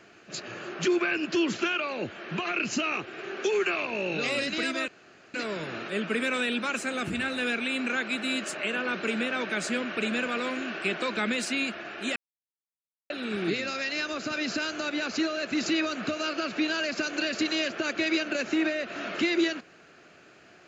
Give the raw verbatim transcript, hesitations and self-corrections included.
Juventus cero, Barça uno. El primero, el primero del Barça en la final de Berlín, Rakitic, era la primera ocasión, primer balón que toca Messi. Y, y lo veníamos avisando, había sido decisivo en todas las finales Andrés Iniesta. Qué bien recibe, qué bien